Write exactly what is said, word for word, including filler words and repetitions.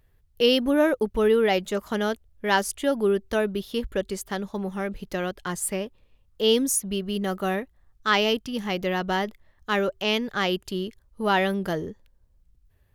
এইবোৰৰ উপৰিও ৰাজ্যখনত ৰাষ্ট্ৰীয় গুৰুত্বৰ বিশেষ প্ৰতিষ্ঠানসমূহৰ ভিতৰত আছে AIIMS Bibinagar, I I T Hyderabad আৰু এন আই টি ৱাৰংগল।